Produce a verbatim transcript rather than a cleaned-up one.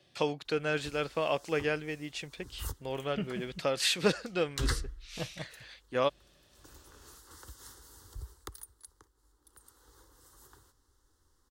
tavuk dönerciler falan akla gelmediği için pek normal böyle bir tartışma dönmesi. Ya